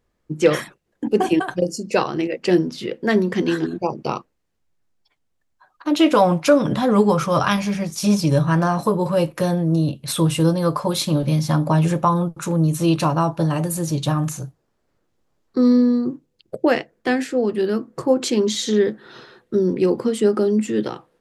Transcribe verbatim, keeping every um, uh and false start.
你就不停的去找那个证据，那你肯定能找到。他这种正，他如果说暗示是积极的话，那会不会跟你所学的那个 coaching 有点相关，就是帮助你自己找到本来的自己这样子？嗯，会，但是我觉得 coaching 是，嗯，有科学根据的。